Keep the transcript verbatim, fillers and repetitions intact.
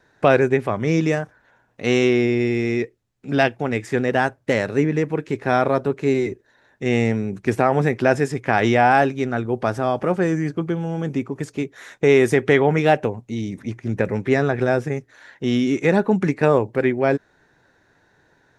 padres de familia. eh, la conexión era terrible porque cada rato que, em, que estábamos en clase se caía alguien, algo pasaba. Profe, disculpe un momentico, que es que eh, se pegó mi gato y, y interrumpían la clase y era complicado, pero igual